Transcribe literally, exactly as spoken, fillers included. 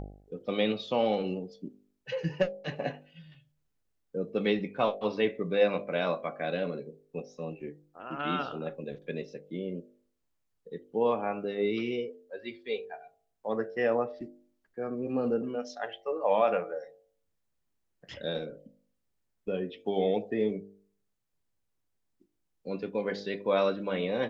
Eu também não sou um... Eu também causei problema pra ela pra caramba, né? Com função de ah. vício, né? Com dependência química. E porra, daí... Mas enfim, cara. Foda que ela fica me mandando mensagem toda hora, velho. É... Daí, tipo, ontem... Ontem eu conversei com ela de manhã,